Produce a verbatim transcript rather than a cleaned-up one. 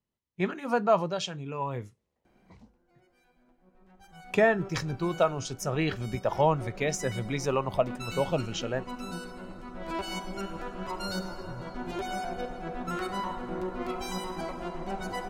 אם אני עובד בעבודה שאני לא אוהב, כן, תכנתו אותנו שצריך וביטחון וכסף, ובלי זה לא נוכל לקנות אוכל ולשלם.